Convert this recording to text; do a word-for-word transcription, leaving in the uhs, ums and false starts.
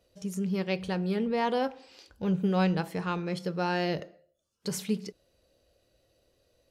diesen hier reklamieren werde und einen neuen dafür haben möchte, weil das fliegt